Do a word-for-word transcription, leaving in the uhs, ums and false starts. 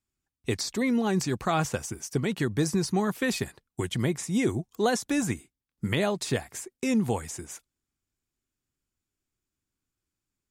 It streamlines your processes to make your business more efficient, which makes you less busy. Mail checks, invoices.